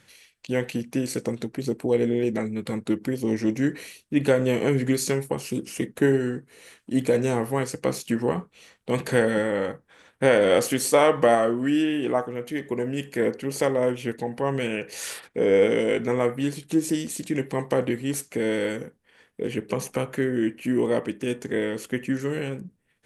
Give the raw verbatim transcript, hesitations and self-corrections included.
qui ont quitté cette entreprise pour aller dans notre entreprise aujourd'hui, ils gagnent un virgule cinq fois ce, ce que ils gagnaient avant, je ne sais pas si tu vois. Donc, euh, euh, sur ça, bah oui, la conjoncture économique, euh, tout ça là, je comprends, mais euh, dans la vie, si tu, si, si tu ne prends pas de risques, euh, je pense pas que tu auras peut-être euh, ce que tu veux, hein.